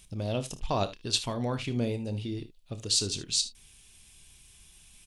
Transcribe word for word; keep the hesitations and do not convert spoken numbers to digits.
The man of the pot is far more humane than he of the scissors.